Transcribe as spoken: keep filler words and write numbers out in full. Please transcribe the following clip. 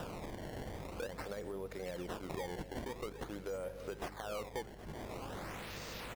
And tonight we're looking at issues on through the, the childhood